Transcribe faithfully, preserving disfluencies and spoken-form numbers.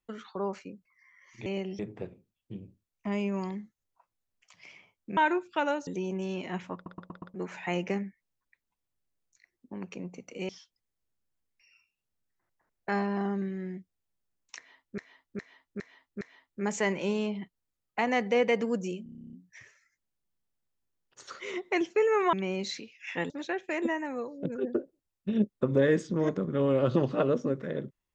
خرافي. ال... جدا. مم. ايوه معروف خلاص. خليني افكر له في حاجة ممكن تتقال. أم... مثلا ايه، انا الدادة دودي. الفيلم مع... ماشي خلي، مش عارفة ايه اللي انا بقوله ده. طب ده اسمه، طب هو خلاص ما اتقال.